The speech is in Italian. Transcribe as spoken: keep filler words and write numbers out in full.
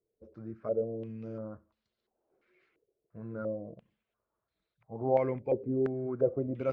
di fare un, un, un ruolo un po' più da equilibrazione